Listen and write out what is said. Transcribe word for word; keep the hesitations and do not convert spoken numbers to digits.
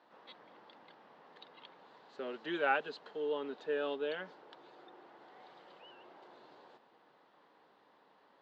So to do that, just pull on the tail there.